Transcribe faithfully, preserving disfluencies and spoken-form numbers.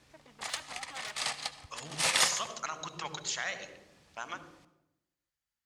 هو بالظبط، انا كنت ما كنتش عاقل، فاهمه؟